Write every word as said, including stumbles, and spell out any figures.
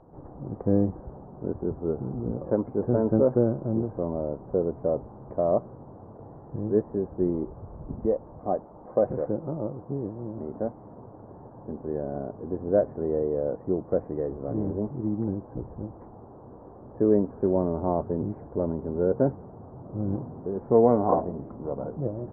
Okay. This is the yeah. temperature sensor, sensor and it's from a turbocharged car. Okay. This is the jet pipe pressure oh, that's new, yeah. meter. Simply, uh, this is actually a uh, fuel pressure gauge that I'm yeah, using. Even okay. Two inch to one and a half inch plumbing converter. Right. It's for one and a half inch rubber. Yeah.